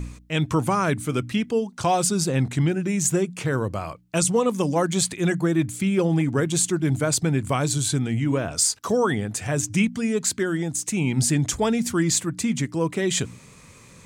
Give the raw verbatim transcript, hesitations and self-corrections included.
and provide for the people, causes, and communities they care about. As one of the largest integrated fee-only registered investment advisors in the U S, Corient has deeply experienced teams in twenty-three strategic locations.